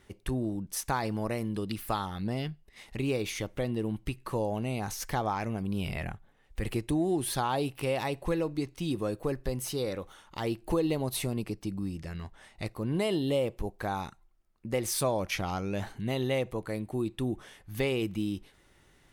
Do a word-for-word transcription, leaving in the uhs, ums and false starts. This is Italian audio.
e tu stai morendo di fame, riesci a prendere un piccone e a scavare una miniera, perché tu sai che hai quell'obiettivo, hai quel pensiero, hai quelle emozioni che ti guidano. Ecco, nell'epoca del social, nell'epoca in cui tu vedi